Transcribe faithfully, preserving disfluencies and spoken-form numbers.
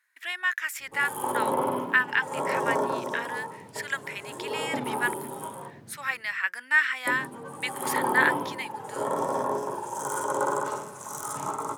बेनिफ्राय माखासे दान उनाव आं आंनि खामानि आरो सोलोंथायनि गिलिर बिबानखौ सहायनो हागोन ना हाया बेखौ सानना आं गिनाय मोनदों।